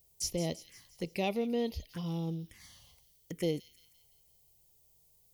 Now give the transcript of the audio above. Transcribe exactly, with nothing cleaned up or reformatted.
that the government, um, the